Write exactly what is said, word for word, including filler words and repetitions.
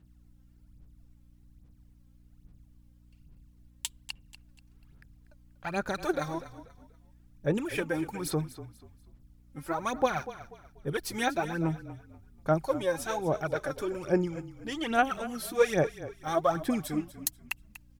Adakato da hɔ. Anim hwɛ benkum so. Mframa bɔ a ebetumi adane no. Kanko miɛnsa wɔ adakato no anim. Ne nyinaa ɔmusuo yɛ ahabantuntum.